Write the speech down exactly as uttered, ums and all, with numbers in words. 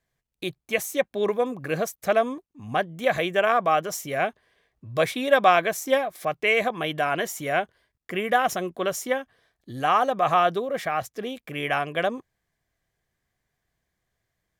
इत्यस्य पूर्वं गृहस्थलं मध्यहैदराबादस्य बशीरबागस्य फतेहमैदानस्य क्रीडासङ्कुलस्य लालबहादुरशास्त्रीक्रीडाङ्गणम्